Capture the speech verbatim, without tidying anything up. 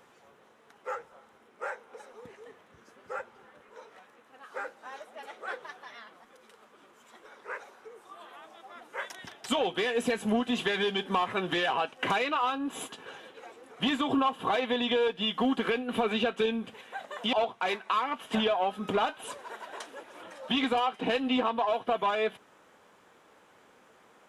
So, wer ist jetzt mutig, wer will mitmachen, wer hat keine Angst? Wir suchen noch Freiwillige, die gut rentenversichert sind. Hier auch ein Arzt hier auf dem Platz. Wie gesagt, Handy haben wir auch dabei.